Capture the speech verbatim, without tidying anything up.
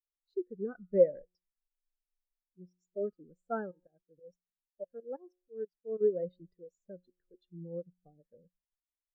She could not bear it. Missus Thornton was silent after this, while her last words bore relation to a subject which mortified her.